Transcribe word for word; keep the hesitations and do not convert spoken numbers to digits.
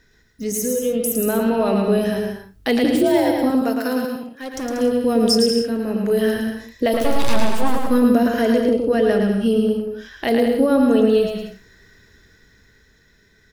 vizuri msimamo wa mbweha. Alijua ya kwamba kama hatawahi kuwa mzuri kama mbweha, lakini alijua kwamba halikuwa la muhimu. Alikuwa mwenye